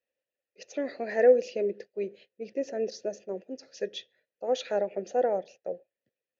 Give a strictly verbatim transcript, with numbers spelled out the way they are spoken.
Бяцхан охин хариу хэлэхээ мэдэхгүй мэгдээ сандарснаас номхон зогсож доош харан хумсаараа оролдов.